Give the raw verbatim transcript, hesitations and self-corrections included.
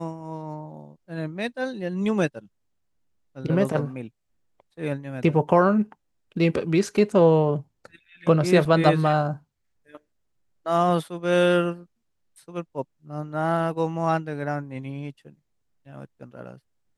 en el metal y el new metal. El de metal. Los dos mil. Sí, el new metal. Tipo Korn, Limp Bizkit o conocías bandas más. No, súper super pop. No, nada como underground ni nicho. Ni nada rara.